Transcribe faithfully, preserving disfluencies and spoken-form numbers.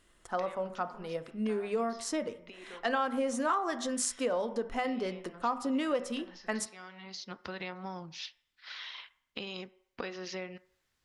Telephone Company of New York City, and on his knowledge and skill depended the continuity and